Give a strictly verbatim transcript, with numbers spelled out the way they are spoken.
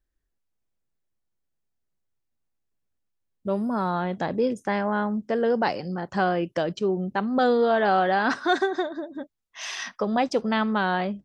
Đúng rồi, tại biết sao không? Cái lứa bạn mà thời cởi truồng tắm mưa rồi đó cũng mấy chục năm rồi.